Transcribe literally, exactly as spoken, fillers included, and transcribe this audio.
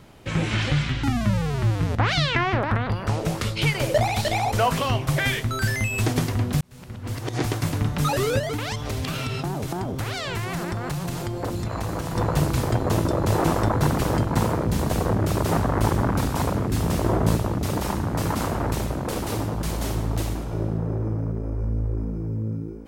Hit it. No come. Hit it.